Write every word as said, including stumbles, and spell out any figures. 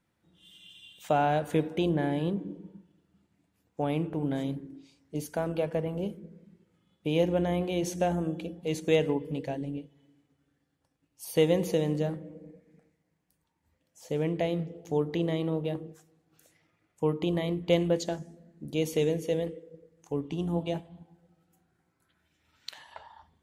Fifty nine point two nine. इसका हम क्या करेंगे, पेयर बनाएंगे, इसका हम स्क्वायर रूट निकालेंगे। सेवन सेवन जा सेवन टाइम फोर्टी नाइन हो गया, फोर्टी नाइन टेन बचा, ये सेवन सेवन फोर्टीन हो गया।